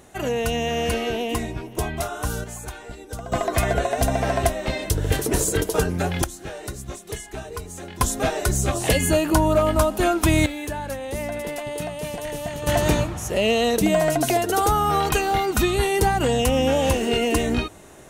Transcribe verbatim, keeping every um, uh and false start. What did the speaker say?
El tiempo pasa y no lo haré. Me hacen falta tus gestos, tus caricias, tus besos. Es seguro no te olvidaré. Sé bien que no te olvidaré.